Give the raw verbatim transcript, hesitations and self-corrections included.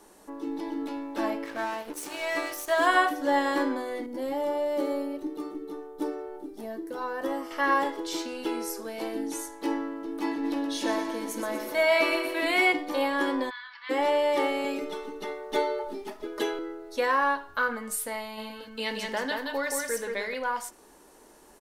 I cried tears of lemonade. You gotta have Cheez Whiz. Shrek is my favorite anime. Yeah, I'm insane. And then, of course, for the very last